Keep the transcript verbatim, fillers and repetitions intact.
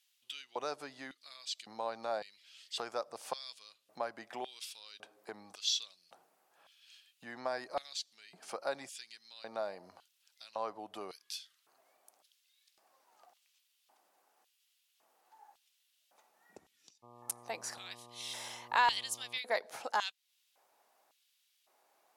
do whatever you ask in my name, so that the Father may be glorified in the Son. You may ask me for anything in my name, and I will do it. Thanks, Clive. Uh, it is my very great pl- uh,